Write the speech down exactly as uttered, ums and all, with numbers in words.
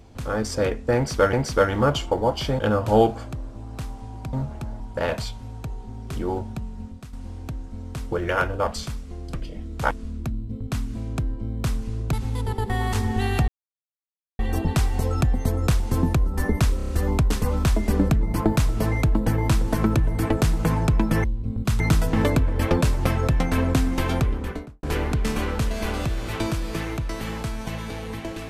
I say thanks very, thanks very much for watching, and I hope that you will learn a lot. Okay, bye.